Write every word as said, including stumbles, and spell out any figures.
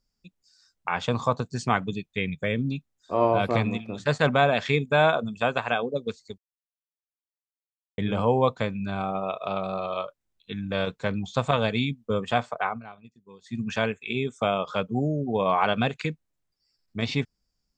عشان خاطر تسمع الجزء التاني، فاهمني؟ اه، آه كان فاهمك فاهم. المسلسل بقى الاخير ده انا مش عايز احرقه لك، بس كان اللي مم. هو كان آه آه اللي كان مصطفى غريب مش عارف عامل عمليه البواسير ومش عارف ايه، فخدوه على مركب ماشي،